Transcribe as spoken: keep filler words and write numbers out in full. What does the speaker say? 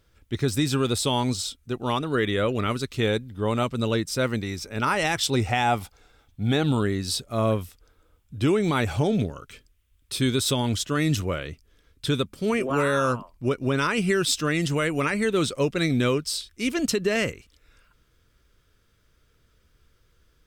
because these were the songs that were on the radio when I was a kid, growing up in the late seventies. And I actually have memories of doing my homework to the song Strange Way, to the point wow. where w- when I hear Strange Way, when I hear those opening notes, even today,